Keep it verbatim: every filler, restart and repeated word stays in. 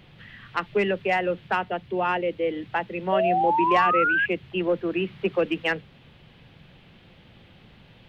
a quello che è lo stato attuale del patrimonio immobiliare ricettivo turistico di Chianti.